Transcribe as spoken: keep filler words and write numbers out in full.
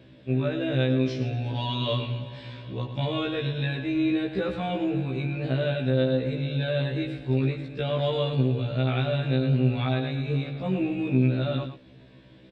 ولا نشورا وقال الذين كفروا إن هذا إلا إفك افتراه وأعانه عليه قوم آخر